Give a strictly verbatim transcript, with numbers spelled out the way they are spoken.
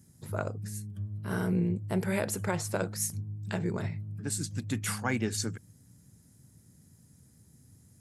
folks, um, and perhaps oppressed folks everywhere. This is the detritus of